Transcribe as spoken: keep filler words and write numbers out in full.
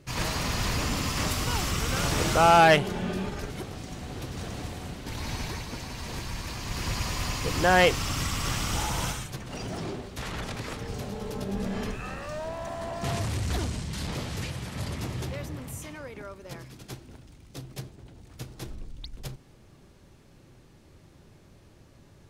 Bye. Good night. There's an incinerator over there.